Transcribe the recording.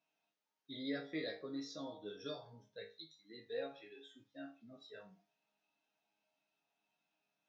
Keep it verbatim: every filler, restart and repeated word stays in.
Il y a fait la connaissance de Georges Moustaki qui l'héberge et le soutient financièrement.